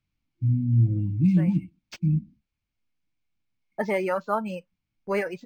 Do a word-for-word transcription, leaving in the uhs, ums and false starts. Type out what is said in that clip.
嗯，所以，而且有时候你，我有一次